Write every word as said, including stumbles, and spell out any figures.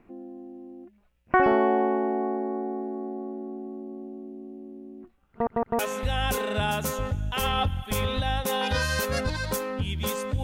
Las garras afiladas y dispuestas